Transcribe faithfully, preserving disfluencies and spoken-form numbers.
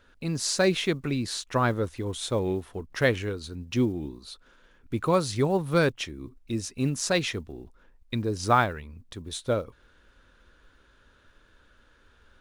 Insatiably striveth your soul for treasures and jewels, because your virtue is insatiable in desiring to bestow.